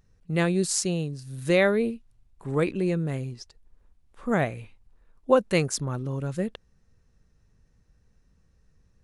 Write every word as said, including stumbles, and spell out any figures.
Now you seem very greatly amazed. Pray, what thinks my lord of it?